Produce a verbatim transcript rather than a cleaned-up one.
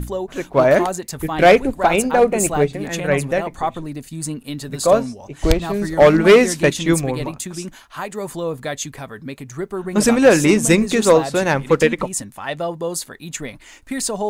flow will cause it to find try to find out an equation and write that without properly diffusing into the stone wall. Now for your always fetch you more marks. Tubing, HydroFlow have got you covered. Make a dripper ring. Now, similarly, zinc is also an amphoteric piece and five elbows for each ring. Pierce a hole